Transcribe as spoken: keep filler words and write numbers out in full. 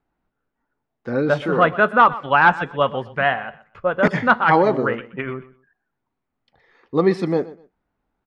That is that's true. Like, that's not Vlasic levels bad, but that's not However, great, dude. Let me submit